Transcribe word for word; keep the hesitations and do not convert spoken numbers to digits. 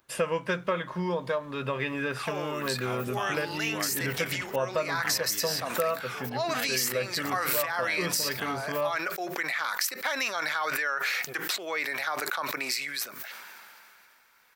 Ça vaut peut-être pas le coup en termes de, d'organisation et de, de planning et de fait que tu pourras pas non plus faire tant que ça parce que du coup c'est la queue le soir, eux sont la queue le soir. On open hacks, depending on how they're deployed and how the companies use them.